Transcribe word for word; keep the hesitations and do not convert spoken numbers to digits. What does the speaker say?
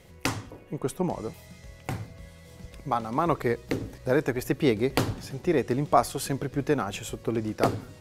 In questo modo, man mano che darete questi pieghi, sentirete l'impasto sempre più tenace sotto le dita.